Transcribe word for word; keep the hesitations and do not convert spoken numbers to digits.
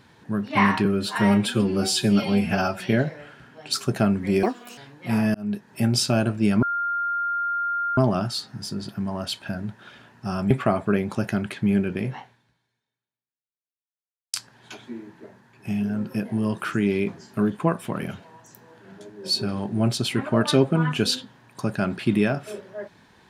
What we're going to do is go into a listing that we have here. Just click on View, and inside of the M L S, this is M L S Pin, um, new property, and click on Community. And it will create a report for you. So once this report's open, just click on P D F,